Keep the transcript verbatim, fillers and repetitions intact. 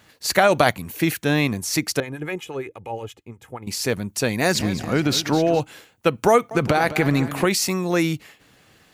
scaled back in fifteen and sixteen and eventually abolished in twenty seventeen. As we know, the straw that broke the back of an increasingly